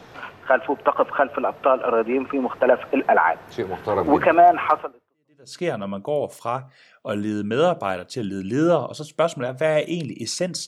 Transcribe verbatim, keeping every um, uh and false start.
خلفه بتقف خلف الابطال الرياضيين في مختلف الالعاب. وكمان حصل der sker, når man går fra at lede medarbejdere til at lede ledere, og så spørgsmålet er, hvad er egentlig essens